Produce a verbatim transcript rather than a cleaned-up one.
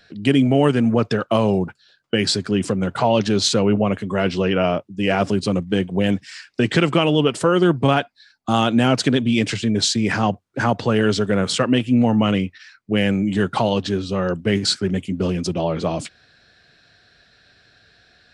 getting more than what they're owed, basically, from their colleges. So we want to congratulate uh, the athletes on a big win. They could have gone a little bit further, but uh, now it's going to be interesting to see how how players are going to start making more money when your colleges are basically making billions of dollars off.